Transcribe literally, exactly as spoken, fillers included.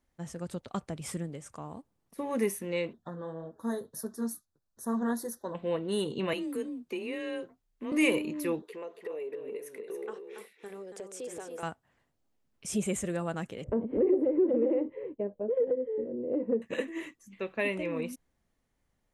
ナスがちょっとあったりするんですか？そうですね。あの、かい、そっちのササンフランシスコの方に今行くっうんていうのうん。で、一応決まってはいるんですけど。あ、なるほど。じゃあ、ちいさんが申請する側なわけですね。やっぱそうですよね。ちょっと彼にも一でも、